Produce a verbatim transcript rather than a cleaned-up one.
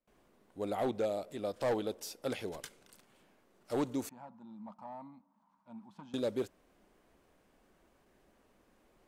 والعودة إلى طاولة الحوار. أود في هذا المقام أن أسجل